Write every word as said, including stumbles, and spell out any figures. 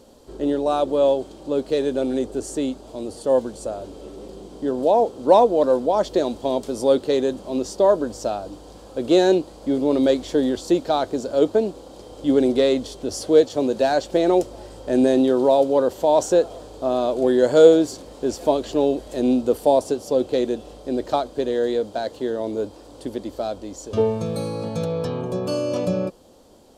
and your live well located underneath the seat on the starboard side. Your raw water washdown pump is located on the starboard side. Again, you would want to make sure your seacock is open. You would engage the switch on the dash panel, and then your raw water faucet uh, or your hose is functional, and the faucet's located in the cockpit area back here on the two fifty-five D six.